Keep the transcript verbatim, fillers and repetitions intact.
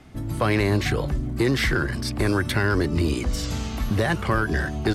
financial, insurance, and retirement needs. That partner is